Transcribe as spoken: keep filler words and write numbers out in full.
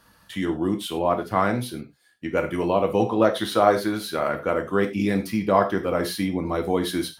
to your roots a lot of times, and you've got to do a lot of vocal exercises. Uh, I've got a great E N T doctor that I see when my voice is